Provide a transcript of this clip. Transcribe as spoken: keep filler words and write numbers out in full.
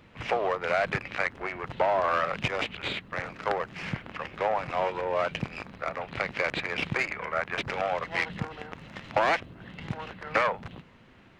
before that I didn't think we would bar a Justice Supreme Court from going, although I didn't, I don't think that's his field. I just don't want to be... What? No.